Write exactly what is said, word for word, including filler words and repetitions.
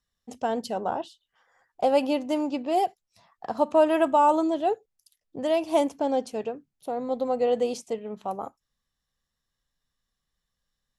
pen çalar. Eve girdiğim gibi hoparlöre bağlanırım. Direkt handpan açarım. Sonra moduma göre değiştiririm falan.